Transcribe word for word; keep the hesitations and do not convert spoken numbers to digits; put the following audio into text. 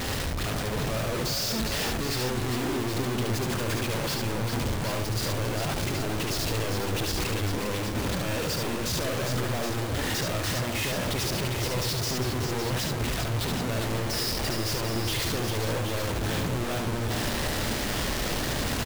This one who was doing some coffee shops and some bars and stuff like that, I think they were just kids or just kids going. Uh, so we started improvising sort of funny shit, just to keep close to the people listening and just developments to the song, which goes a lot of random